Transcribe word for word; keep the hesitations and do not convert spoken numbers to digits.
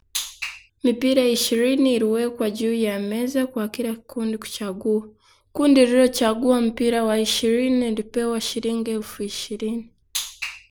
Mipira ishirini iliwekwa juu ya meza kwa kila kundi kuchagua. Kundi lililochagua mpira wa ishirini lilipewa shilingi elfu ishirini.